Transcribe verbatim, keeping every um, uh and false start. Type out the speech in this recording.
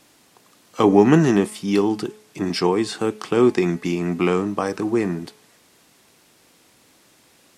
A woman in a field enjoys her clothing being blown by the wind.